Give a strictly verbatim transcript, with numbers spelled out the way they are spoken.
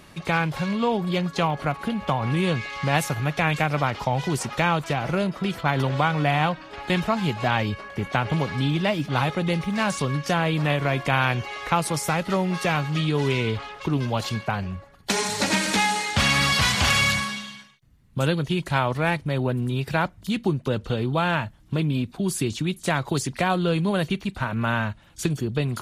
การทั้งโลกยังจ่อปรับขึ้นต่อเนื่องแม้สถานการณ์การระบาดของโควิด สิบเก้า จะเริ่มคลี่คลายลงบ้างแล้วเป็นเพราะเหตุใดติดตามทั้งหมดนี้และอีกหลายประเด็นที่น่าสนใจในรายการข่าวสดสายตรงจาก วี โอ เอ กรุงวอชิงตันมาเริ่มกันที่ข่าวแรกในวันนี้ครับญี่ปุ่นเปิดเผยว่าไม่มีผู้เสียชีวิตจากโควิด สิบเก้า เลยเมื่อวันอาทิตย์ที่ผ่านมาซึ่งถือเป็น